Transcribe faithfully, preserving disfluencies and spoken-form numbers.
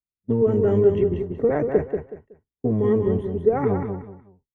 Tu andando de bicicleta, fumando um cigarro,